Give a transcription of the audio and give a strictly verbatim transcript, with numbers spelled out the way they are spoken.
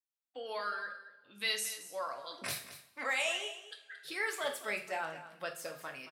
for this world. Right? Here's let's break down what's so funny.